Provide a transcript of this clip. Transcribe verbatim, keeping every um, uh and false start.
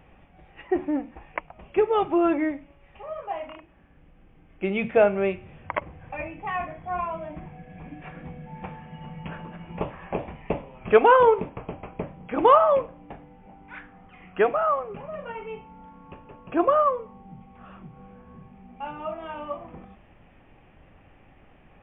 Come on, Booger. Come on, baby. Can you come to me? Are you tired of crawling? Come on. Come on. Come on. Come on, baby. Come on. Oh, no.